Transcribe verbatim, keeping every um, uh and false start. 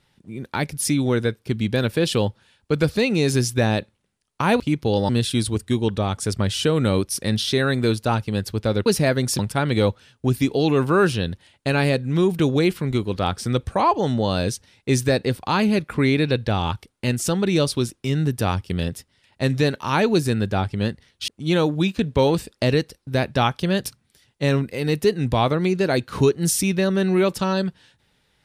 you know, I could see where that could be beneficial. But the thing is, is that I have people on issues with Google Docs as my show notes and sharing those documents with others. I was having some time ago with the older version, and I had moved away from Google Docs. And the problem was, is that if I had created a doc and somebody else was in the document, and then I was in the document, you know, we could both edit that document, and and it didn't bother me that I couldn't see them in real time.